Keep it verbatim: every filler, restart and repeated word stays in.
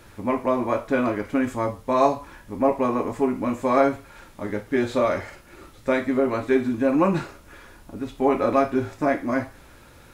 If I multiply that by ten, I get twenty-five bar. If I multiply that by forty point five, I get P S I. So thank you very much, ladies and gentlemen. At this point, I'd like to thank my